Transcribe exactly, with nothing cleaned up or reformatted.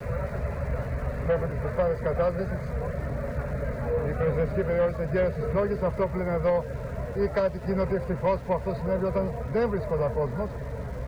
Βλέπετε τις προστάδες κατάσβεσης. Η προστατευτική περιόρισε γύρω στις φλόγες. Αυτό που λένε εδώ οι κάτοικοι είναι ότι ευτυχώς που αυτό συνέβη όταν δεν βρίσκονταν κόσμος.